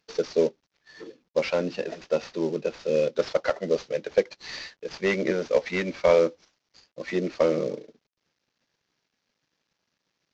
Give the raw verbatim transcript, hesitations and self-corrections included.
desto wahrscheinlicher ist es, dass du das, äh, das verkacken wirst im Endeffekt. Deswegen ist es auf jeden Fall, auf jeden Fall